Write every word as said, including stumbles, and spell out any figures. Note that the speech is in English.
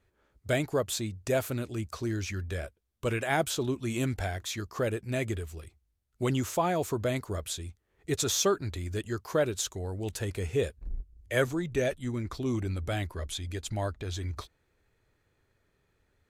Bankruptcy definitely clears your debt, but it absolutely impacts your credit negatively. When you file for bankruptcy, it's a certainty that your credit score will take a hit. Every debt you include in the bankruptcy gets marked as included.